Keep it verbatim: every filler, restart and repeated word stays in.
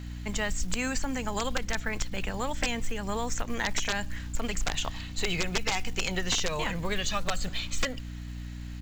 and just do something a little bit different to make it a little fancy, a little something extra, something special. So you're going to be back at the end of the show, yeah. and we're going to talk about some... some